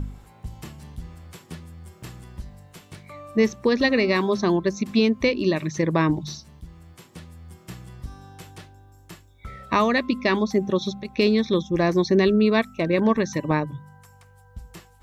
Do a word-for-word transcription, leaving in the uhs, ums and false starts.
Después la agregamos a un recipiente y la reservamos. Ahora picamos en trozos pequeños los duraznos en almíbar que habíamos reservado.